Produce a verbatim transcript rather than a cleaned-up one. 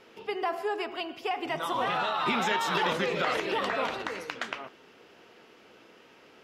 Ich bin dafür, wir bringen Pierre wieder zurück. Hinsetzen, wenn ich wütend darf.